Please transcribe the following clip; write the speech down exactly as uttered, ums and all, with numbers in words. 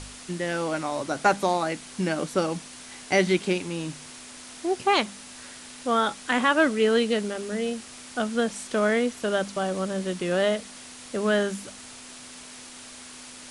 know and all of that. That's all I know. So educate me. Okay. Well, I have a really good memory of this story, so that's why I wanted to do it. It was